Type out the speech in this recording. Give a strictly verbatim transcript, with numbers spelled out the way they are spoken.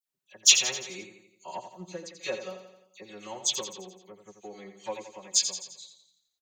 and Changi are often played together in the non-swan book when performing polyphonic songs.